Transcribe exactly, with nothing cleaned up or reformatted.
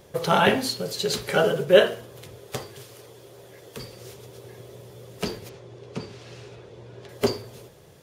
Times. Let's just cut it a bit.